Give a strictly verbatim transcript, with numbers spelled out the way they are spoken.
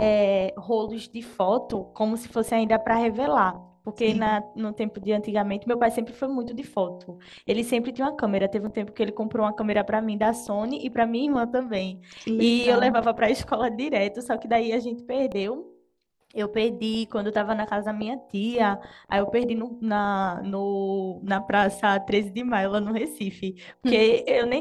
é, rolos de foto como se fosse ainda para revelar. Porque na, no tempo de antigamente, meu pai sempre foi muito de foto. Ele sempre tinha uma câmera. Teve um tempo que ele comprou uma câmera para mim da Sony e para minha irmã também. E eu levava para a escola direto, só que daí a gente perdeu. Eu perdi quando eu estava na casa da minha tia, aí eu perdi no, na, no, na Praça treze de Maio, lá no Recife, porque eu nem